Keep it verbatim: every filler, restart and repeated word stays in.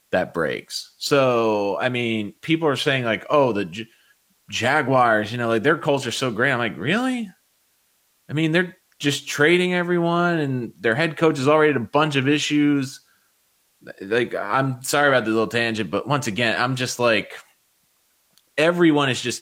that breaks. So, I mean, people are saying like, oh, the J- Jaguars, you know, like their culture's so great. I'm like, really? I mean, they're just trading everyone and their head coach has already had a bunch of issues. Like, I'm sorry about the little tangent, but once again, I'm just like, everyone is just